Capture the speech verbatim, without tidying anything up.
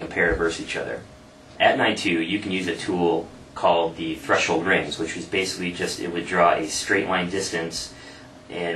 compare versus each other. At nine two, you can use a tool called the threshold rings, which is basically just, it would draw a straight line distance and